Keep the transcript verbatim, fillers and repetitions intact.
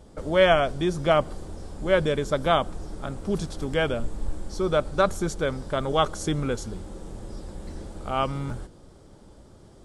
where this gap, where there is a gap, and put it together so that that system can work seamlessly. Um,